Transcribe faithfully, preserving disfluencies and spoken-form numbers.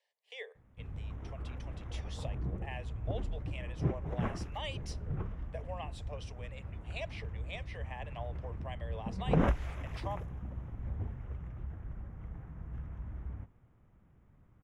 Here, in the twenty twenty-two cycle, as multiple candidates won last night that were not supposed to win in New Hampshire. New Hampshire had an all-important primary last night, and Trump